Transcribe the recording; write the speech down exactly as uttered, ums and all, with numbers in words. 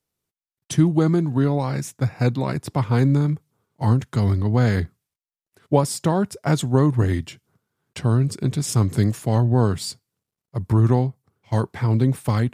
Two women realize the headlights behind them aren't going away. What starts as road rage turns into something far worse, a brutal, heart-pounding fight